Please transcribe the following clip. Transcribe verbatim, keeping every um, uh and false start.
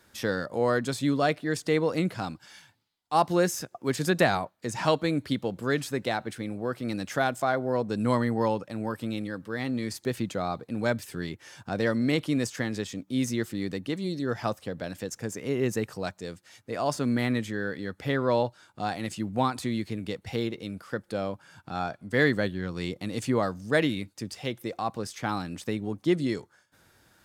Sure. Or just you like your stable income. Opolis, which is a DAO, is helping people bridge the gap between working in the TradFi world, the normie world, and working in your brand new spiffy job in Web three. Uh, they are making this transition easier for you. They give you your healthcare benefits because it is a collective. They also manage your, your payroll, uh, and if you want to, you can get paid in crypto uh, very regularly. And if you are ready to take the Opolis challenge, they will give you